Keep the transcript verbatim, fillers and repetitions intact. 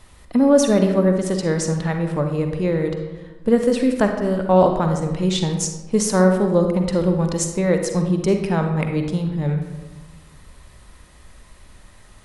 Emma was ready for her visitor some time before he appeared, but if this reflected all upon his impatience, his sorrowful look and total want of spirits when he did come might redeem him.